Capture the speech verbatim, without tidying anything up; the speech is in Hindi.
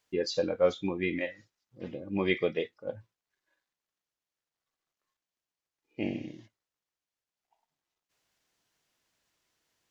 ये अच्छा लगा उस मूवी में, मूवी को देखकर। हम्म।